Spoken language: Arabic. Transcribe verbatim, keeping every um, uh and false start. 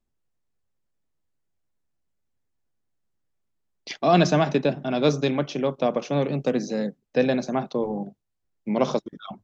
اه انا سمعت ده، انا قصدي الماتش اللي هو بتاع برشلونه والانتر الذهاب ده اللي انا سمعته، الملخص بتاعه.